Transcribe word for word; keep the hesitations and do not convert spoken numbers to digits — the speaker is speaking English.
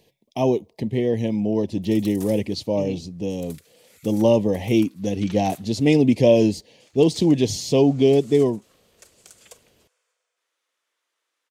I would compare him more to J J Redick as far mm-hmm. as the the love or hate that he got, just mainly because those two were just so good. They were